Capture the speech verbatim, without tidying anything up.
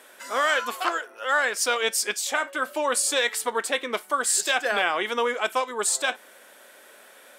All right, the first. All right, so it's it's chapter four six, but we're taking the first step, step. now. Even though we, I thought we were step.